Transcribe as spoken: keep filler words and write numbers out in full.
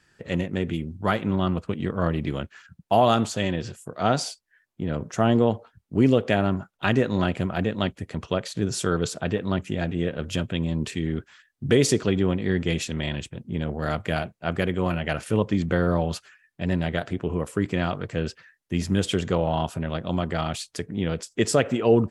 and it may be right in line with what you're already doing. All I'm saying is for us, you know, Triangle, we looked at them. I didn't like them. I didn't like the complexity of the service. I didn't like the idea of jumping into basically doing irrigation management, you know, where I've got, I've got to go in, I got to fill up these barrels. And then I got people who are freaking out because these misters go off and they're like, oh my gosh, it's a, you know, it's, it's like the old,